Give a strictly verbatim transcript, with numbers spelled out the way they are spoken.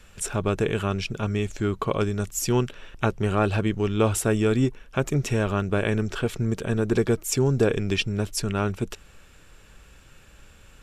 Befehlshaber der iranischen Armee für Koordination, Admiral Habibullah Sayari, hat in Teheran bei einem Treffen mit einer Delegation der indischen nationalen Verteidigung